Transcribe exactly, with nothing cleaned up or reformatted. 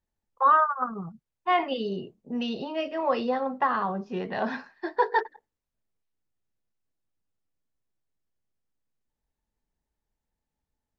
哦，那你你应该跟我一样大，我觉得。